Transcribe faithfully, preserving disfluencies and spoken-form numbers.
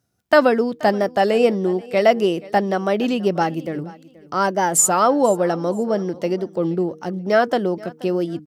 ಅವಳು ತನ್ನ ತಲೆಯನ್ನು ಕೆಳಗೆ ತನ್ನ ಮಡಿಲಿಗೆ ಬಾಗಿದಳು. ಆಗ ಸಾವು ಅವಳ ಮಗುವನ್ನು ತೆಗೆದುಕೊಂಡು ಅಜ್ಞಾತ ಲೋಕಕ್ಕೆ ಒಯ್ಯಿತು.